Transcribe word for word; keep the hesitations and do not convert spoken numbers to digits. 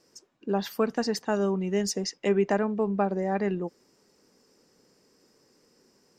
Las fuerzas estadounidenses evitaron bombardear el lugar.